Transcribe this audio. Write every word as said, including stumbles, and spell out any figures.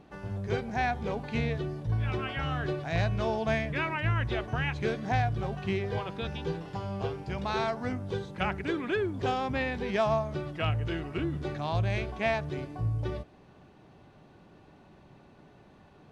Couldn't have no kids. Get out of my yard. I had an old aunt. Get out of my yard, Jeff Brass. Couldn't have no kids. Want a cookie? Until my roots. Cock-a-doodle-doo. Come in the yard. Cock-a-doodle-doo. Called Aunt Kathy.